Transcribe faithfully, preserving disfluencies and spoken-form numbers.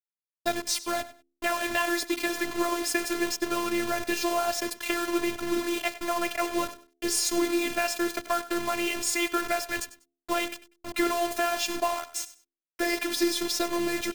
Let it spread. Now it matters because the growing sense of instability around digital assets paired with a gloomy economic outlook is swinging investors to park their money in safer investments like good old-fashioned bonds. Bankruptcies from several major